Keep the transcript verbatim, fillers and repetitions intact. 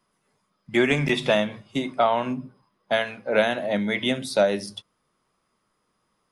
During this time he owned and ran a medium-sized